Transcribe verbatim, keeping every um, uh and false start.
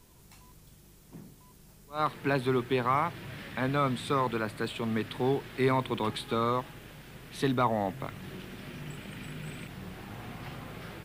Place de l'Opéra, un homme sort de la station de métro et entre au drugstore. C'est le baron en pain.